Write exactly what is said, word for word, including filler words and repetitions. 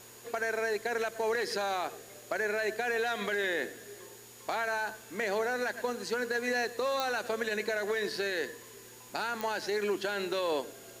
para erradicar la pobreza, para erradicar el hambre, para mejorar las condiciones de vida de todas las familias nicaragüenses. Vamos a seguir luchando